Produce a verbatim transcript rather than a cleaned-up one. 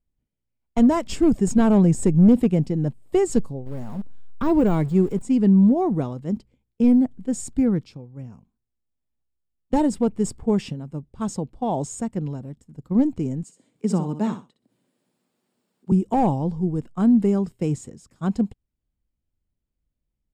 And that truth is not only significant in the physical realm, I would argue it's even more relevant in the spiritual realm. That is what this portion of the Apostle Paul's second letter to the Corinthians is all about. We all who with unveiled faces contemplate